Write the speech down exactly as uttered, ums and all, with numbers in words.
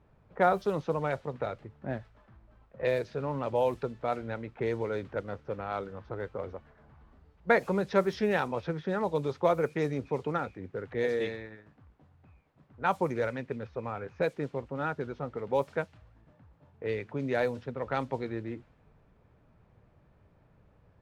calcio non sono mai affrontati, eh. Eh, se non una volta mi pare in amichevole internazionale, non so che cosa. Beh, come ci avviciniamo? Ci avviciniamo con due squadre pieni infortunati, perché eh sì. Napoli veramente messo male, sette infortunati, adesso anche Lobotka, e quindi hai un centrocampo che devi